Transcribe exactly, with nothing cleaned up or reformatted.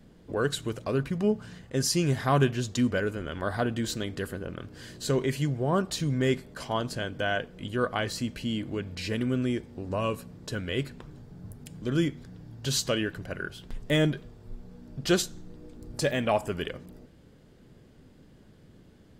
works with other people and seeing how to just do better than them or how to do something different than them. So if you want to make content that your I C P would genuinely love to make, literally just study your competitors. And just to end off the video,